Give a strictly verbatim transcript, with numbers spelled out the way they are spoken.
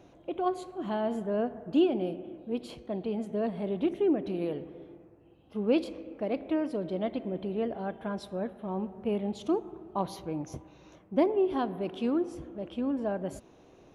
It also has the D N A, which contains the hereditary material through which characters or genetic material are transferred from parents to offsprings. Then we have vacuoles. Vacuoles are the